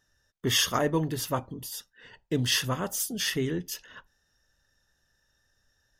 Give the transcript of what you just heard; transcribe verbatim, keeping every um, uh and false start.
Beschreibung des Wappens: Im schwarzen Schild